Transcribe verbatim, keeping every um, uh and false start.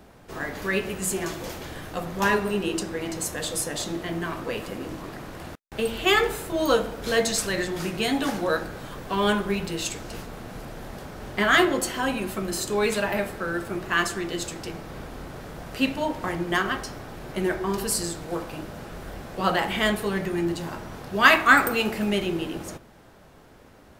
are a great example of why we need to bring it to special session and not wait any longer. A handful of legislators will begin to work on redistricting. And I will tell you from the stories that I have heard from past redistricting, people are not in their offices working while that handful are doing the job. Why aren't we in committee meetings?